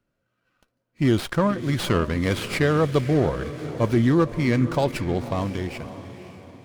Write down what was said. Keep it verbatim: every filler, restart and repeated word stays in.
He is currently serving as chair of the board of the European Cultural Foundation.